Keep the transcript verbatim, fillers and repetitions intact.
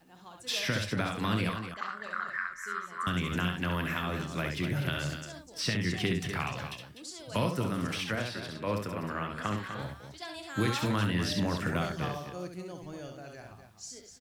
stressed about money all money and not knowing how like you're gonna send your kid to college. Both of them are stresses and both of them are uncomfortable. Which one is more productive?